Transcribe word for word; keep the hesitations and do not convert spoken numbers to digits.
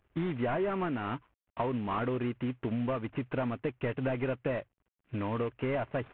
ಈ ವ್ಯಾಯಾಮನ ಅವನ್ ಮಾಡೋ ರೀತಿ ತುಂಬಾ ವಿಚಿತ್ರ ಮತ್ತೆ ಕೆಟ್ಟದಾಗಿರತ್ತೆ, ನೋಡೋಕೆ ಅಸಹ್ಯ.